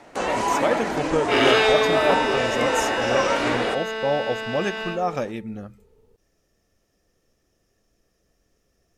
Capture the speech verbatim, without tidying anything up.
Die zweite Gruppe, der Bottom-up-Ansatz, erlaubt einen Aufbau auf molekularer Ebene.